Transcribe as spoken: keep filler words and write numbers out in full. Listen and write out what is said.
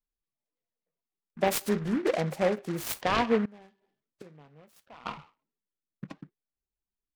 Das Debüt enthält die Ska-Hymne „Immer nur Ska“.